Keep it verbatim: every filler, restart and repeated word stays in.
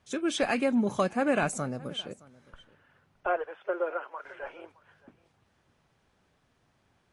چه باشه اگر مخاطب رسانه باشه؟ بله، بسم الله الرحمن الرحیم.